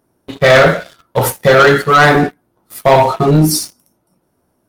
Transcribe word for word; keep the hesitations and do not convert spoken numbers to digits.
A pair of peregrine falcons